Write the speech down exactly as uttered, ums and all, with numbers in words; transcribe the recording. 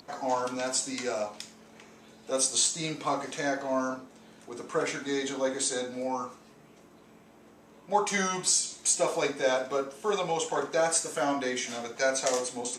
arm. That's the uh, that's the steam puck attack arm with the pressure gauge. Like I said, more more tubes, stuff like that. But for the most part, that's the foundation of it. That's how it's most